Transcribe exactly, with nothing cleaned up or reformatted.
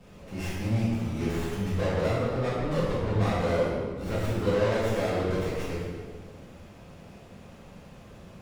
che si finiti e si instaurano per la prima formata la figura